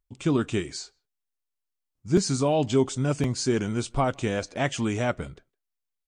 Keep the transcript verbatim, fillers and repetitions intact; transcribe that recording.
Killer case. This is all jokes. Nothing said in this podcast actually happened.